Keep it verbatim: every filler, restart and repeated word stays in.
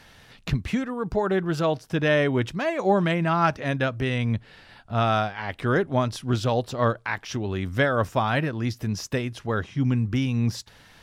computer-reported results today, which may or may not end up being uh, accurate once results are actually verified, at least in states where human beings